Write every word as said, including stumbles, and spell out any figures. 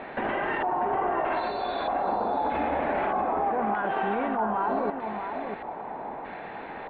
Martino, mano.